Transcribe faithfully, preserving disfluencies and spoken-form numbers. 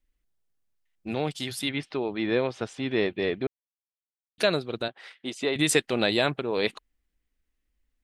No, es que yo sí he visto videos así de, de, de mexicanos, ¿verdad? Y sí, ahí dice Tonayán, pero es